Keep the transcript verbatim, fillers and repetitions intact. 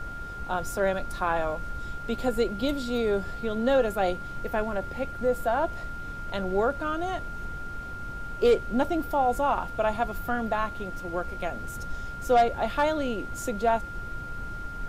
um, ceramic tile, because it gives you, you'll notice I, if I want to pick this up and work on it, it nothing falls off, but I have a firm backing to work against. So I, I highly suggest